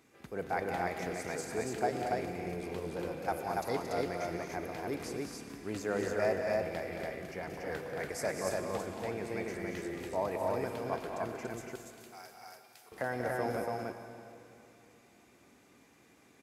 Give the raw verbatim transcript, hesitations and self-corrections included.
Put it back down, make sure it's nice and tight, tight. Use a little bit of Teflon tape, tape, make sure you don't have any leaks, leaks. Re-zero your bed, bed, you got, you got your jam clear. Like I said, most important thing is make sure you use quality filament, proper temperature. Preparing the filament.